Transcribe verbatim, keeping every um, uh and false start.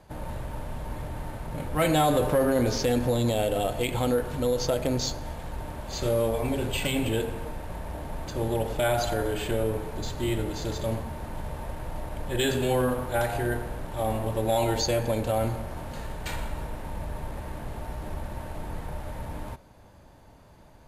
Right now the program is sampling at uh, eight hundred milliseconds, so I'm going to change it to a little faster to show the speed of the system. It is more accurate um, with a longer sampling time.